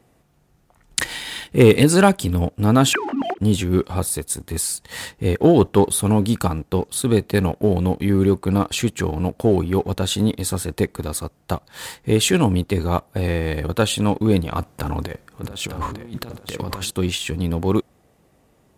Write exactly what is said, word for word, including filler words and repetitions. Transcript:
えー、エズラ記のなな章にじゅうはち節です。えー、王とその議官とすべての王の有力な首長の行為を私に得させてくださった。えー、主の御手が、えー、私の上にあったので、私は奮い立って私と一緒に登る